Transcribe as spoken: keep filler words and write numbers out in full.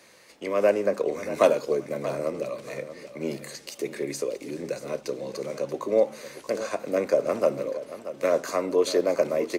いまだになんかお前まだこうなんかなんだろうね見に来てくれる人がいるんだなって思うとなんか僕もなんかなんか何なんだろうなんか感動してなんか泣いて